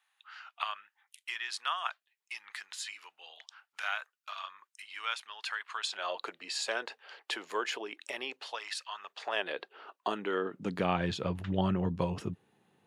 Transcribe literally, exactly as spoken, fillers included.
Um, it is not inconceivable that um, U S military personnel could be sent to virtually any place on the planet under the guise of one or both of